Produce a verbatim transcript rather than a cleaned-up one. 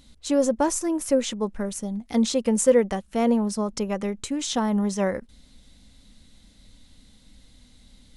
She was a bustling, sociable person, and she considered that Fanny was altogether too shy and reserved.